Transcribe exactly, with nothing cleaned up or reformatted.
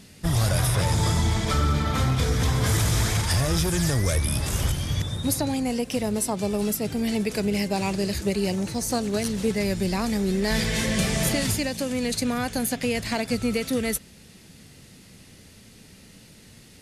هاجر النوالي. مستمعينا الكرام، اسعد الله مساكم، اهلا بكم الى هذا العرض الاخباري المفصل، والبدايه بالعناوين. سلسله من اجتماعات تنسيقيه حركه نداء تونس